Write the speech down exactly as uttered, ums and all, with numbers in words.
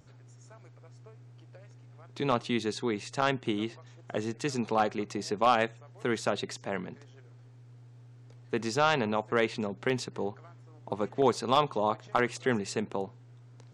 Do not use a Swiss timepiece, as it isn't likely to survive through such experiment. The design and operational principle of a quartz alarm clock are extremely simple.